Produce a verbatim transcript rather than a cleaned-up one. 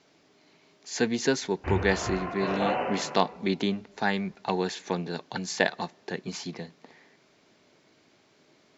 services were progressively restored within five hours from the onset of the incident